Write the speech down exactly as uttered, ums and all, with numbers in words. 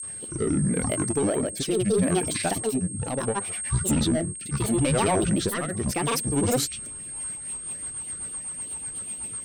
Ähm, viele Dinge stattfinden, aber diese Dinge, ja, ich nicht sagen, das ganz bewusst.